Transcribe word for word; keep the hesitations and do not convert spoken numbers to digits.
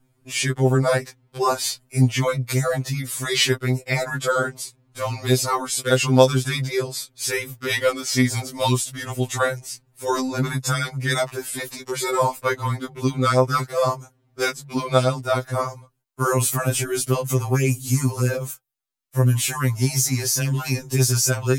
Ship overnight, plus enjoy guaranteed free shipping and returns. Don't miss our special Mother's Day deals. Save big on the season's most beautiful trends. For a limited time, get up to fifty percent off by going to Blue Nile dot com. That's Blue Nile dot com. Burroughs Furniture is built for the way you live. From ensuring easy assembly and disassembly